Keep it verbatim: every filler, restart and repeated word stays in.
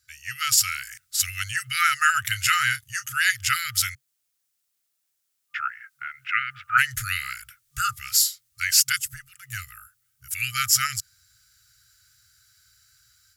the U S A. So when you buy American Giant, you create jobs in country, and jobs bring pride, purpose. They stitch people together. If all that sounds